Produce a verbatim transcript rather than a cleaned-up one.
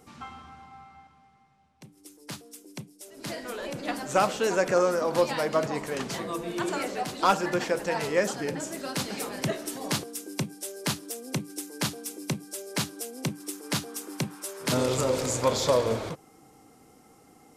Zawsze zakazany owoc najbardziej kręci. A że doświadczenie jest, więc... Z Warszawy.